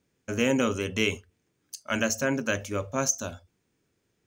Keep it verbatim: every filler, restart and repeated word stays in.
At the end of the day, understand that your pastor